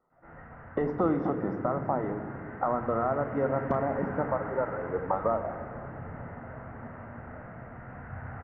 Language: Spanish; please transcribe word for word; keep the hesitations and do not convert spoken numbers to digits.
Esto hizo que Starfire abandonara la Tierra para escapar de la rebelión malvada.